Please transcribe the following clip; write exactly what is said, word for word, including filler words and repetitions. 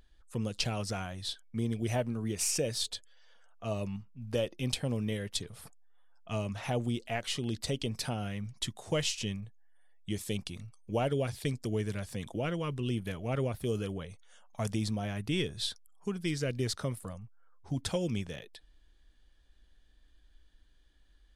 from the child's eyes, meaning we haven't reassessed um, that internal narrative. Um, have we actually taken time to question your thinking? Why do I think the way that I think? Why do I believe that? Why do I feel that way? Are these my ideas? Who did these ideas come from? Who told me that?